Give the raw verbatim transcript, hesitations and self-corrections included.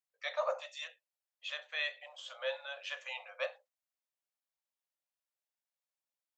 Quelqu'un va te dire, j'ai fait une semaine, j'ai fait une veine.